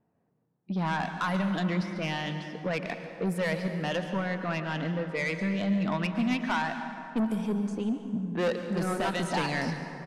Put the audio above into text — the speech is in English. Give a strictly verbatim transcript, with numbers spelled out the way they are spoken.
Yeah, I don't understand. Like, is there a hidden metaphor going on in the very, very end? The only thing I caught In the hidden scene? the the No, not the seventh singer.